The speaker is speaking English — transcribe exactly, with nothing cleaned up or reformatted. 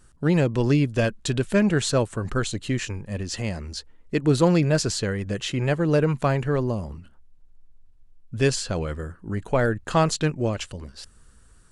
Rena believed that to defend herself from persecution at his hands, it was only necessary that she never let him find her alone. This, however, required constant watchfulness.